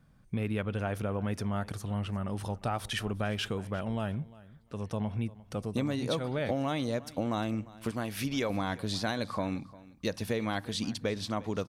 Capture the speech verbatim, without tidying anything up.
mediabedrijven daar wel mee te maken dat er langzaamaan overal tafeltjes worden bijgeschoven bij online. Dat het dan nog niet, dat het ja, maar niet ook zo werkt. Online, je hebt online, volgens mij videomakers is eigenlijk gewoon, ja, tv-makers die iets beter snappen hoe dat